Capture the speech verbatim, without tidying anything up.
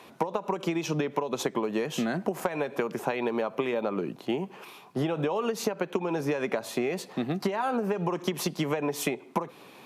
Πρώτα προκυρήσονται οι πρώτες εκλογές, ναι. που φαίνεται ότι θα είναι με απλή αναλογική. Γίνονται όλες οι απαιτούμενες διαδικασίες mm-hmm. και αν δεν προκύψει κυβέρνηση,